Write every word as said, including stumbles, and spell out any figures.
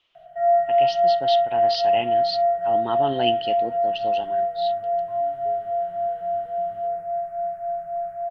Aquestes vesprades serenes calmaven la inquietud dels dos amants.